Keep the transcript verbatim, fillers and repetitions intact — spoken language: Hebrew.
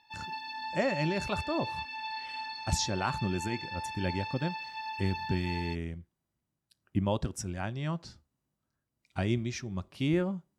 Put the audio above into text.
אין, אין לי איך לחתוך. אז שלחנו לזה, רציתי להגיע קודם, באמהות הרצליאניות, האם מישהו מכיר